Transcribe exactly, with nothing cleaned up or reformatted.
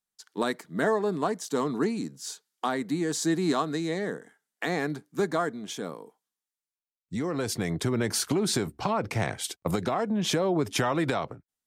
like Marilyn Lightstone Reads, Idea City on the Air, and The Garden Show. You're listening to an exclusive podcast of The Garden Show with Charlie Dobbin.